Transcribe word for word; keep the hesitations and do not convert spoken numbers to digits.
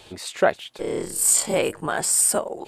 stretched. Take my soul.